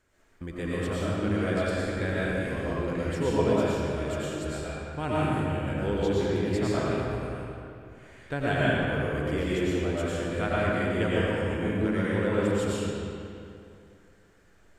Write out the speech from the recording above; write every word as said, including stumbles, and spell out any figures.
Miten osapäiväisesti käydään ja suomalaisuudesta vanhemmin olisikin sanalla. Tänään olemme kielisuulaisuuden tärkein ja Unkarin olevaisuus.